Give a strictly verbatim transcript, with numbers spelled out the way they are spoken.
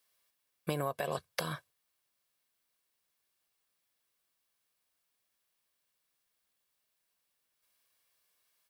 Minua pelottaa.